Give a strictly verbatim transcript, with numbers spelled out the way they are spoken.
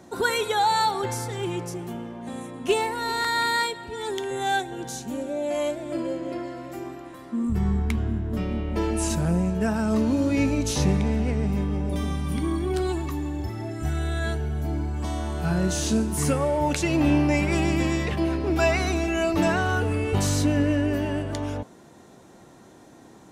会有奇迹改变了一切。嗯、在那无意间，爱是走进你，没人能止。